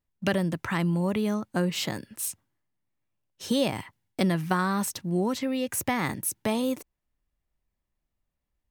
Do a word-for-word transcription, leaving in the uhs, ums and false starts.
but in the primordial oceans. Here, in a vast watery expanse bathed